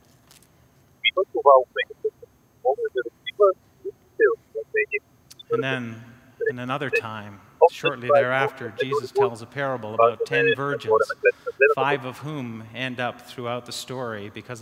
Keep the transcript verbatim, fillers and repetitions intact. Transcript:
And then, in another time, shortly thereafter, Jesus tells a parable about ten virgins, five of whom end up throughout the story because